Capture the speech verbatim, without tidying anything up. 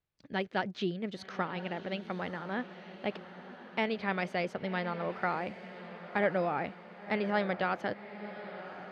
like that gene of just crying and everything from my nana. Like anytime I say something, my nana will cry. I don't know why. Anytime my dad said